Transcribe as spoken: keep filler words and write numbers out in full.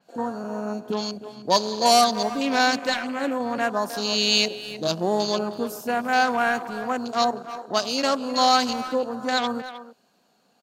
كنتم والله بما تعملون بصير. له ملك السماوات والأرض وإلى الله ترجع